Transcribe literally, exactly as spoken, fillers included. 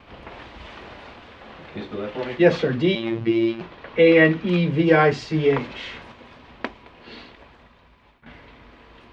Can you spell that for me? Yes, sir. D U B A N E V I C H.